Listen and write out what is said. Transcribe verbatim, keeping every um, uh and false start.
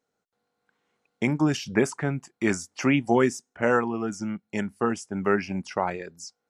English discant is three-voice parallelism in first inversion triads.